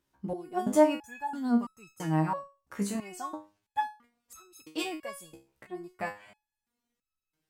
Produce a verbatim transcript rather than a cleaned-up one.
뭐 연장이 불가능한 것도 있잖아요. 그 중에서 딱 삼십일 일까지, 그러니까